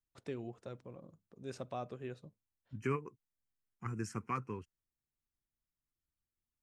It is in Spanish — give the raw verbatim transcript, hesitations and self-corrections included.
¿Te gusta por- de zapatos y eso? Yo, ah, de zapatos.